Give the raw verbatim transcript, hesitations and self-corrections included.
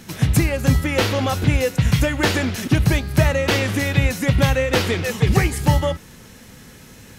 Tears and fears for my peers, they risen. You think that it is, it is. If not, it isn't. Race for the